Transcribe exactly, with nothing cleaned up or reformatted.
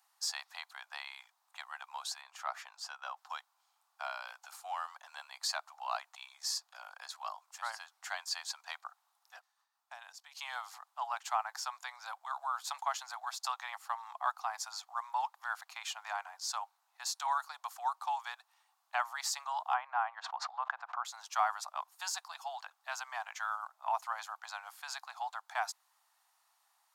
say paper, they get rid of most of the instructions, so they'll put uh, the form and then the acceptable I Ds uh, as well, just right. to try and save some paper. Yep. And speaking of electronic, some things that we're, we're some questions that we're still getting from our clients is remote verification of the I nine. So historically, before COVID, every single I nine, you're supposed to look at the person's driver's, uh, physically hold it as a manager, authorized representative, physically hold their pass.